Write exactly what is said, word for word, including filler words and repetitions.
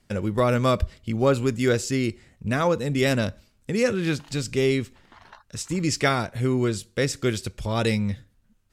And we brought him up. He was with U S C, now with Indiana. Indiana just, just gave Stevie Scott, who was basically just a plodding